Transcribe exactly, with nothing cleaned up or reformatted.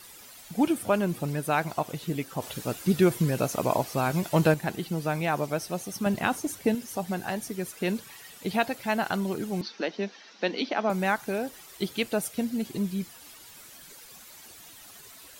Gute Freundinnen von mir sagen auch, ich helikoptere. Die dürfen mir das aber auch sagen. Und dann kann ich nur sagen, ja, aber weißt du was, das ist mein erstes Kind, das ist auch mein einziges Kind. Ich hatte keine andere Übungsfläche. Wenn ich aber merke, ich gebe das Kind nicht in die